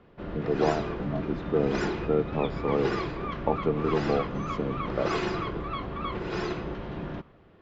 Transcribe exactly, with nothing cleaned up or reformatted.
with a wife and mother's grave, fertile soils, often little more concerned about it.